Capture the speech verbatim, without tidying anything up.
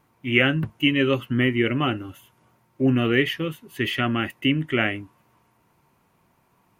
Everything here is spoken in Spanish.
Ian tiene dos medio hermanos, uno de ellos se llama Steve Klein.